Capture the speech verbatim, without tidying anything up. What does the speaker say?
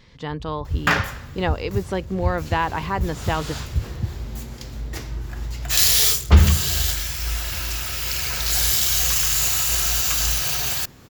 gentle. He, you know, it was like more of that. I had nostalgia.